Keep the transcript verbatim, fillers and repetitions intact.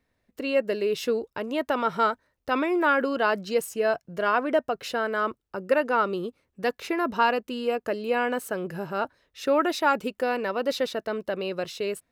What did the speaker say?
क्षत्रियदलेषु अन्यतमः, तमिळुनाडुराज्यस्य द्राविडपक्षानाम् अग्रगामी दक्षिणभारतीयकल्याणसङ्घः षोडशाधिक नवदशशतं तमे वर्षे